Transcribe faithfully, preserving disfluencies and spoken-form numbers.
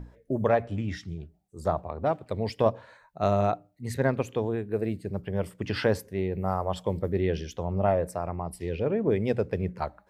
убрать лишний запах, да, потому что, э, несмотря на то, что вы говорите, например, в путешествии на морском побережье, что вам нравится аромат свежей рыбы, нет, это не так.